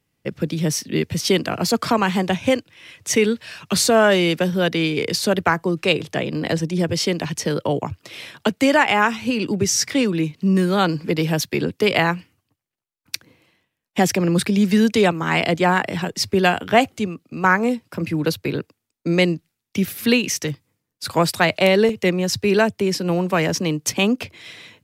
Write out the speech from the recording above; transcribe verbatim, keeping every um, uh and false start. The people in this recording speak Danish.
på de her patienter, og så kommer han derhen til, og så, hvad hedder det, så er det bare gået galt derinde. Altså, de her patienter har taget over. Og det, der er helt ubeskriveligt nederen ved det her spil, det er, her skal man måske lige vide det om mig, at jeg spiller rigtig mange computerspil, men de fleste, skråstreg alle dem, jeg spiller, det er sådan nogen, hvor jeg er sådan en tank,